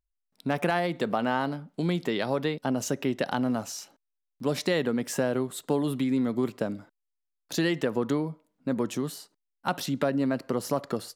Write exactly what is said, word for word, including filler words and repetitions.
Nakrájejte banán, umyjte jahody a nasekejte ananas. Vložte je do mixéru spolu s bílým jogurtem. Přidejte vodu nebo džus a případně med pro sladkost.